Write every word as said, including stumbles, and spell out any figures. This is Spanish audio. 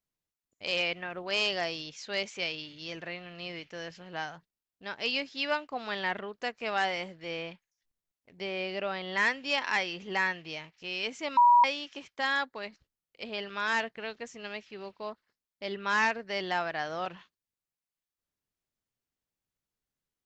eh, Noruega y Suecia y, y el Reino Unido y todos esos lados. No, ellos iban como en la ruta que va desde de Groenlandia a Islandia, que ese mar ahí que está, pues es el mar, creo que si no me equivoco, el mar del Labrador.